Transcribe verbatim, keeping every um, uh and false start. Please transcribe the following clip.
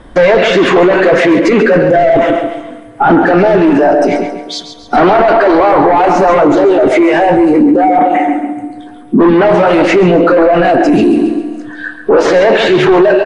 فيكشف لك في تلك الدار عن كمال ذاته. أمرك الله عز وجل في هذه الدار بالنظر في مكوناته، وسيكشف لك